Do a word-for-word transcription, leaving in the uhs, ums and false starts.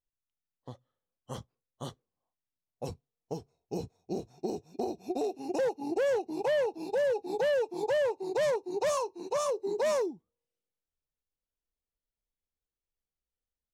あ、あ、あ、お、お、お、お、お、お、お、お、お、お、